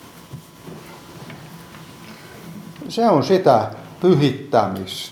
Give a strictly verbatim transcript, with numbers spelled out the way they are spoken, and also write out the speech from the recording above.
Se on sitä pyhittämistä.